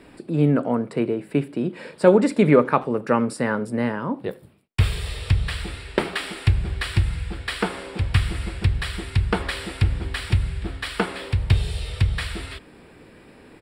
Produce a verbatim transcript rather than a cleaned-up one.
in on T D fifty. So we'll just give you a couple of drum sounds now. Yep.